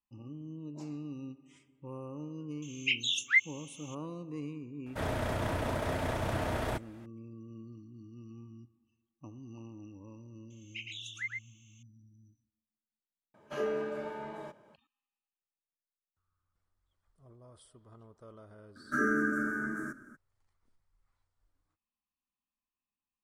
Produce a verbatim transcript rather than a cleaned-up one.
وآله وصحبه Allah subhanahu wa ta'ala has